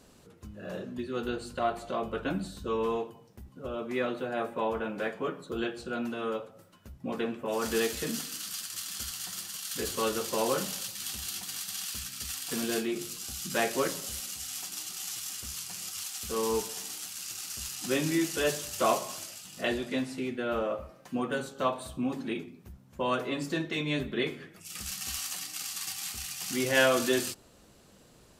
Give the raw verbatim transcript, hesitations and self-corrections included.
Uh, these were the start stop buttons. So uh, we also have forward and backward. So let's run the motor in forward direction. This was the forward. Similarly backward. So when we press stop, as you can see, the motor stops smoothly. For instantaneous brake, we have this